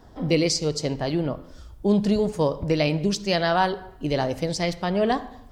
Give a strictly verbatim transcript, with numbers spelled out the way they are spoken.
del ese ochenta y uno, un triunfo de la industria naval y de la defensa española